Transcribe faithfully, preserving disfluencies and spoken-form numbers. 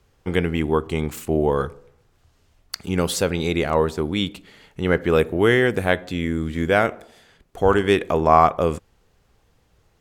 I'm going to be working for, you know, seventy, eighty hours a week. And you might be like, where the heck do you do that? Part of it, a lot of